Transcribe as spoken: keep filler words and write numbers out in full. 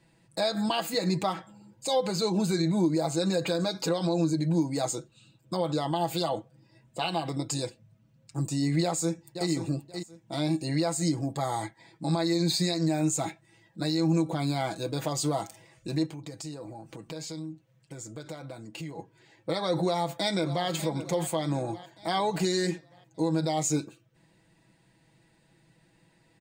e mafia nipa so person hu se bibi obi ase na etwa me kire ma hu se bibi obi ase na wo dia mafia o ta na de nte nti ewi ase e hu eh ewi ase e hu pa mama ye nsua nyansa na ye hunu kwanya ye befa so a ye be protect your home. Protection is better than cure. Whenever you have earned a badge from Top Fan, ah okay, oh me that's it.